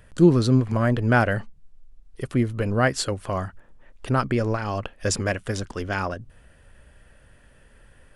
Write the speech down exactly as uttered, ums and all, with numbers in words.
Dualism of mind and matter, if we've been right so far, cannot be allowed as metaphysically valid.